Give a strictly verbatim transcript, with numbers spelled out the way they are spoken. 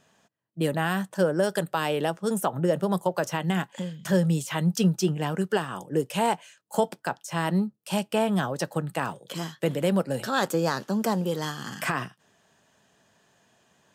เดี๋ยวนะเธอเลิกกันไปแล้วเพิ่งสองเดือนเพิ่งมาคบกับฉันน่ะเธอมีฉันจริงๆแล้วหรือเปล่าหรือแค่คบกับฉันแค่แก้เหงาจากคนเก่าเป็นไปได้หมดเลยเขาอาจจะอยากต้องการเวลาค่ะ